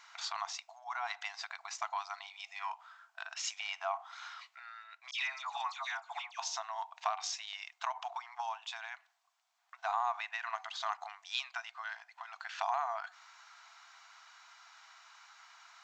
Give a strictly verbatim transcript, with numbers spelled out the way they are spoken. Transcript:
persona sicura e penso che questa cosa nei video eh, si veda. Mm, mi rendo conto che alcuni possano farsi troppo coinvolgere da vedere una persona convinta di, que- di quello che fa.